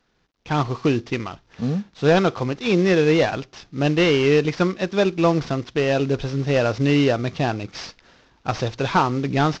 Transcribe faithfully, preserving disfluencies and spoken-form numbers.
Kanske sju timmar. Mm. Så jag har ändå kommit in i det rejält. Men det är ju liksom ett väldigt långsamt spel. Det presenteras nya mechanics. Alltså efterhand ganska